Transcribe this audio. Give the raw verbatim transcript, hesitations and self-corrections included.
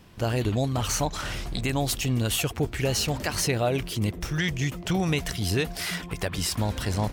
d'arrêt de Mont-de-Marsan. Ils dénoncent une surpopulation carcérale qui n'est plus du tout maîtrisée. L'établissement présente